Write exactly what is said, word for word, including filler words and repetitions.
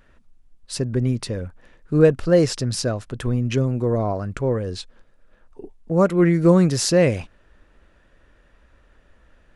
said Benito, who had placed himself between Joam Garral and Torres. "What were you going to say?"